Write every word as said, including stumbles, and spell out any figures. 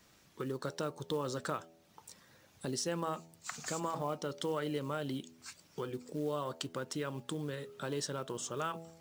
waliokataa kutoa zaka. Alisema kama hawatatoa ile mali walikuwa wakipatia Mtume alayhi salatu wasalam